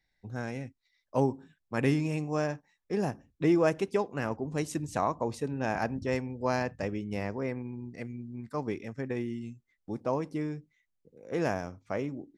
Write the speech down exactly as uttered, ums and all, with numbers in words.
Quận hai á. Ồ, mà đi ngang qua, ý là đi qua cái chốt nào cũng phải xin xỏ cầu xin là anh cho em qua, tại vì nhà của em em có việc em phải đi buổi tối chứ, ý là phải